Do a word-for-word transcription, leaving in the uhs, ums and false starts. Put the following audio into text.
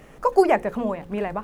ก็กูอยากจะขโมยอ่ะมีอะไรบ้าง